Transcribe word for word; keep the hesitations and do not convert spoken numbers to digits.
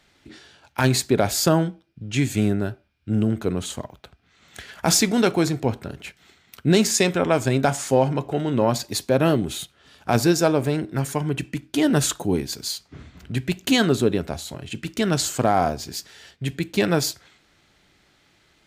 A inspiração divina nunca nos falta. A segunda coisa importante, nem sempre ela vem da forma como nós esperamos. Às vezes ela vem na forma de pequenas coisas, de pequenas orientações, de pequenas frases, de pequenas